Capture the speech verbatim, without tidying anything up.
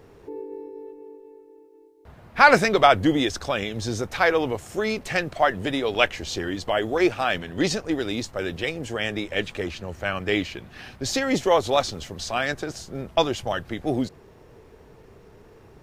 How to Think About Dubious Claims is the title of a free ten-part video lecture series by Ray Hyman, recently released by the James Randi Educational Foundation. The series draws lessons from scientists and other smart people whose